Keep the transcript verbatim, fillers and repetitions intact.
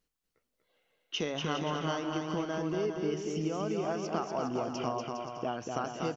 که هماهنگ کننده بسیاری از فعالیت‌ها در سطح